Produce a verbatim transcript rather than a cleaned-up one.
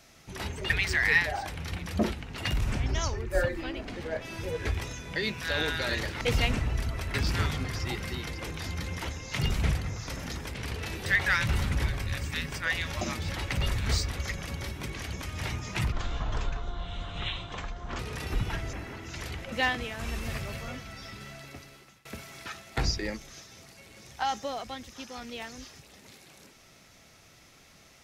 Enemies are ass. I know, it's so funny. Are you double gunning it? Hey, Shang. There's no mercy at these. Turn on. It's not your option. We got on the island, I'm gonna go for him. I see him. Uh, but a bunch of people on the island.